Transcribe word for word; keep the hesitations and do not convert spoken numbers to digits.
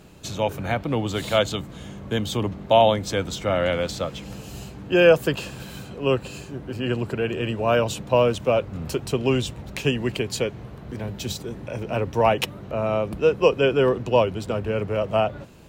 This has often happened, or was it a case of them sort of bowling South Australia out as such? Yeah, I think, look, if you can look at it any way, I suppose, but mm. to, to lose key wickets at, you know, just at, at a break, um, look, they're, they're at blow, there's no doubt about that.